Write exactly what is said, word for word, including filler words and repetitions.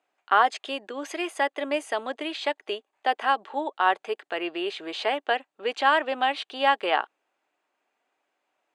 आज के दूसरे सत्र में समुद्री शक्ति तथा भू आर्थिक परिवेश विषय पर विचार विमर्श किया गया।